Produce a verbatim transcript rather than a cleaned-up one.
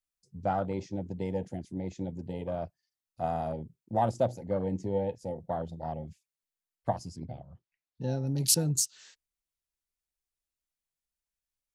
validation of the data, transformation of the data, uh, a lot of steps that go into it. So it requires a lot of processing power. Yeah, that makes sense.